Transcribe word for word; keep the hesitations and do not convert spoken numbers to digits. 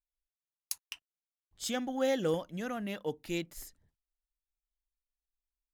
Chiemb welo nyoro ne oket